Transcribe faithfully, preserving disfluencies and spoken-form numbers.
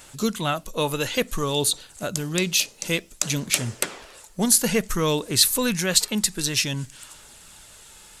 Good lap over the hip rolls at the ridge hip junction. Once the hip roll is fully dressed into position,